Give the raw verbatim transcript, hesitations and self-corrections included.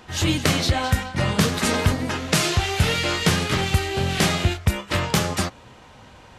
Je suis déjà dans le trou.